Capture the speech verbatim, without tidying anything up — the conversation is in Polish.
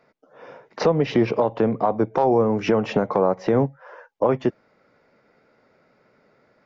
Co myślisz o tym, aby połę wziąć na kolację? Ojciec